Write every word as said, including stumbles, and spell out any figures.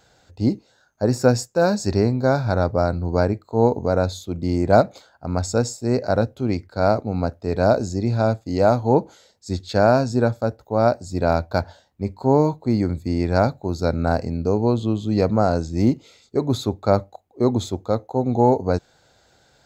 hari saa sita zirenga hari abantu bariko barasudira amasase araturika mu matera ziri hafi yaho zica zirafatwa ziraka niko kwiyumvira kuzana indobo zuzuye amazi yo gusuka yo gusukako ngo